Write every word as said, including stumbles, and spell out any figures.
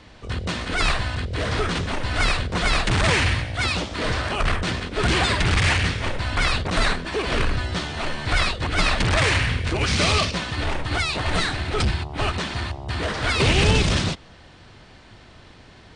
どうした